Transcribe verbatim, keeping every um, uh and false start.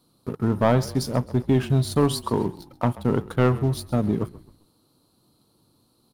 revised his application source code after a careful study of